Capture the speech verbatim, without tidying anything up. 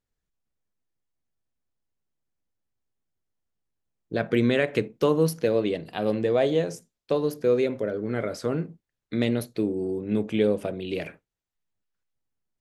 La primera, que todos te odian. A donde vayas, todos te odian por alguna razón, menos tu núcleo familiar.